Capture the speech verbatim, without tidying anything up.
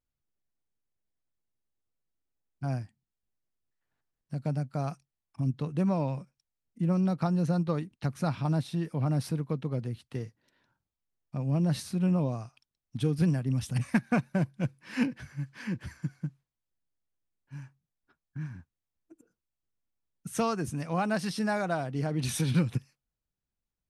はい。なかなか、本当、でも、いろんな患者さんとたくさん話、お話しすることができて、あお話しするのは上手になりましたね。そうですね。お話ししながらリハビリするので。